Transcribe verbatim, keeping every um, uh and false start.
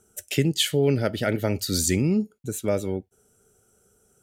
Kind schon habe ich angefangen zu singen. Das war so